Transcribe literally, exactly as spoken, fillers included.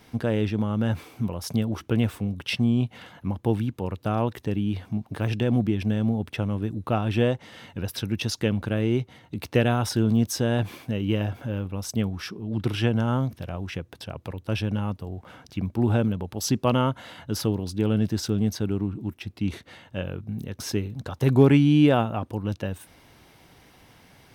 je, že máme vlastně už plně funkční mapový portál, který každému běžnému občanovi ukáže ve Středočeském kraji, která silnice je vlastně už udržená, která už je třeba protažená tou, tím pluhem nebo posypaná. Jsou rozděleny ty silnice do určitých jaksi kategorií a, a podle té